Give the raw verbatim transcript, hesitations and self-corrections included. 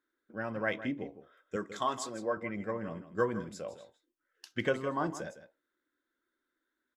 around the right people. They're constantly working and growing on growing themselves because of their mindset.